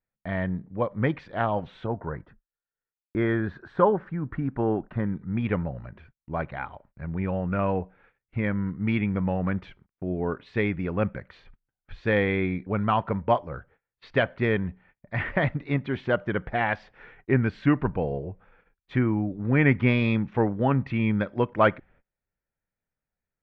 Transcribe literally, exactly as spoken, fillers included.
And what makes Al so great is so few people can meet a moment like Al. And we all know him meeting the moment for, say, the Olympics. Say, when Malcolm Butler stepped in and intercepted a pass in the Super Bowl to win a game for one team that looked like